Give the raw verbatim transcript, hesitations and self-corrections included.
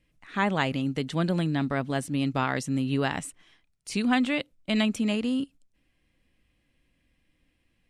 highlighting the dwindling number of lesbian bars in the U S two hundred in nineteen eighty